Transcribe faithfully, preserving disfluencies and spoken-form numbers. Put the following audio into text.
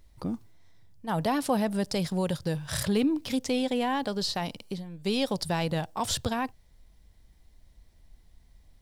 Okay. Nou, daarvoor hebben we tegenwoordig de GLIM-criteria. Dat is, is een wereldwijde afspraak.